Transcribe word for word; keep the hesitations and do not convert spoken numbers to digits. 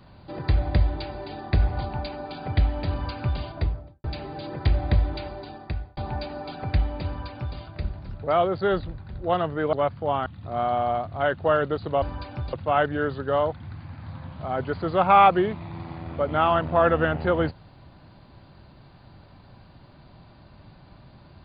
Well, this is one of the left line. Uh, I acquired this about five years ago, uh, just as a hobby, but now I'm part of Antilles.